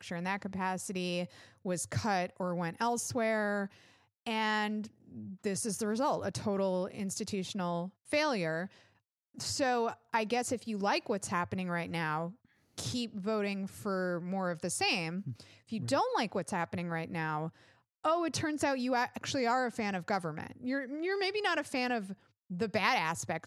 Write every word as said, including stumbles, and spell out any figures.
infrastructure in that capacity was cut or went elsewhere. And this is the result, a total institutional failure. So I guess if you like what's happening right now, keep voting for more of the same. If you right. don't like what's happening right now, oh, it turns out you actually are a fan of government. You're you're maybe not a fan of the bad aspects